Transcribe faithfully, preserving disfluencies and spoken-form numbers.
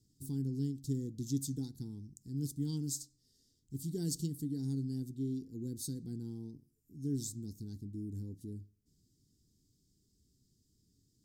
find a link to Digitsu dot com. And let's be honest, if you guys can't figure out how to navigate a website by now, there's nothing I can do to help you.